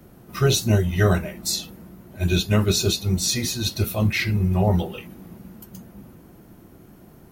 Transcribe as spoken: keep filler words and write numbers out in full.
Prisoner urinates, and his nervous system ceases to function normally.